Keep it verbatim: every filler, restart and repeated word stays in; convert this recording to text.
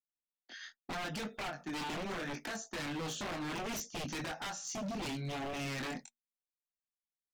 La maggior parte delle mura del castello sono rivestite da assi di legno nere.